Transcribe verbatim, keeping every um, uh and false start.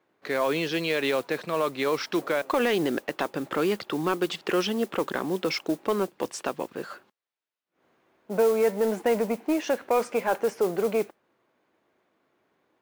o inżynierię, o technologię, o sztukę. Kolejnym etapem projektu ma być wdrożenie programu do szkół ponadpodstawowych. Był jednym z najwybitniejszych polskich artystów drugiej